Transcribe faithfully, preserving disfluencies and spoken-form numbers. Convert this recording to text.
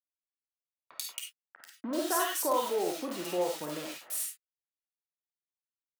Musa score goal put the ball for net.